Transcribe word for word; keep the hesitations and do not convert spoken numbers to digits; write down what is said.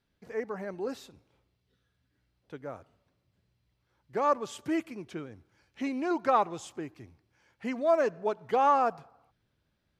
Abraham listened to God. God was speaking to him. He knew God was speaking. He wanted what God